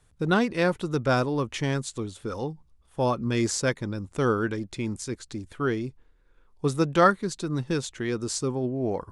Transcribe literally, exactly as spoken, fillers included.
The night after the Battle of Chancellorsville, fought May second and third, eighteen sixty-three, was the darkest in the history of the Civil War.